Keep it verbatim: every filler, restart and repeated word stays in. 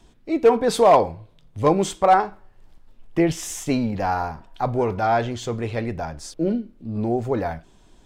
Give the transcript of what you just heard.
Então, pessoal, vamos para a terceira abordagem sobre realidades. Um novo olhar.